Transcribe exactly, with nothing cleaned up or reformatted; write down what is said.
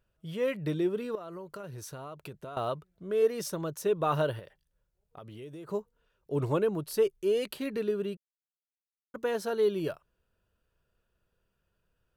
ये डिलीवरी वालों का हिसाब किताब मेरी समझ से बाहर है। अब ये देखो, उन्होंने मुझसे एक ही डिलीवरी पैसा ले लिया।